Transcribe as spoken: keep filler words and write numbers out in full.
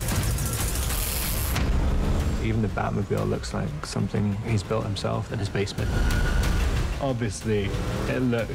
Even the Batmobile looks like something he's built himself in his basement. Obviously, it looks